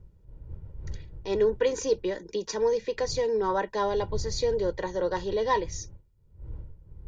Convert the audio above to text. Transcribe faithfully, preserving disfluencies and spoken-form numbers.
En un principio, dicha modificación no abarcaba la posesión de otras drogas ilegales.